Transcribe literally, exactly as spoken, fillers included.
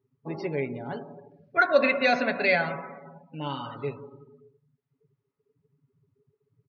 ഗുണിച്ചു കഴിഞ്ഞാൽ ഇവിടെ പൊതുവ്യത്യാസം എത്രയാ? നാല്.